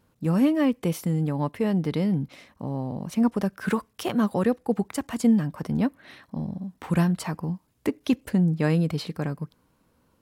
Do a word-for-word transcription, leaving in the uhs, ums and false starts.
여행할 때 쓰는 영어 표현들은 어, 생각보다 그렇게 막 어렵고 복잡하지는 않거든요. 어, 보람차고 뜻깊은 여행이 되실 거라고